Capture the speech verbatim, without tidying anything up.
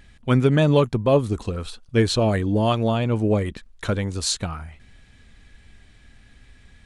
When the men looked above the cliffs, they saw a long line of white cutting the sky.